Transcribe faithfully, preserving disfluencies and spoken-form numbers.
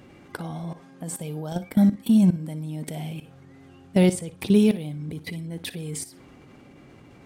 call as they welcome in the new day. There is a clearing between the trees.